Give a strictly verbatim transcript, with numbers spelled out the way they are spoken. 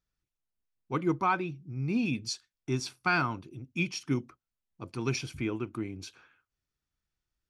What your body needs is found in each scoop of delicious Field of Greens.